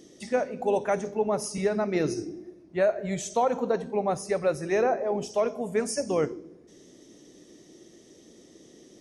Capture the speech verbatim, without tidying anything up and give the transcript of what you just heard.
e colocar a diplomacia na mesa. E, a, e o histórico da diplomacia brasileira é um histórico vencedor.